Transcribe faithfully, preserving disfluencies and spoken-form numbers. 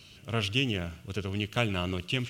рождение, вот это уникально, оно тем,